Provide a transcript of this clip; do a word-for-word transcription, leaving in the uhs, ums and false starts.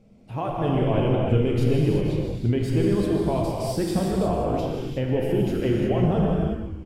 Hot menu item, the McStimulus. The McStimulus will cost six hundred dollars and will feature a one hundred